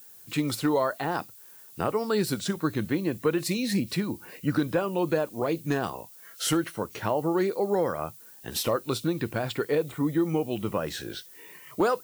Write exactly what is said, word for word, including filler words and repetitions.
Through our app. Not only is it super convenient, but it's easy too. You can download that right now. Search for Calvary Aurora and start listening to Pastor Ed through your mobile devices. Well,